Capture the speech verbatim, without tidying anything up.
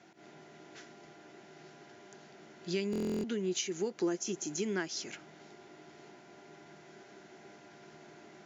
Я не буду ничего платить, иди нахер.